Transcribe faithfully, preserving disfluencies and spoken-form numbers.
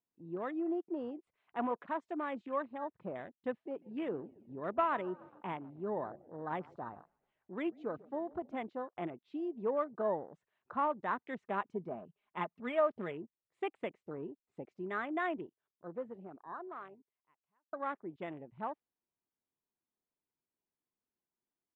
your unique needs and will customize your health care to fit you, your body, and your lifestyle. Reach your full potential and achieve your goals. Call Doctor Scott today at three oh three, six six three, six nine nine oh or visit him online at Castle Rock Regenerative Health